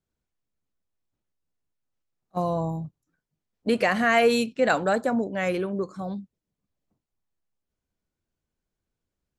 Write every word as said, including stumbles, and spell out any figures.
Ờ, đi cả hai cái động đó trong một ngày luôn được không?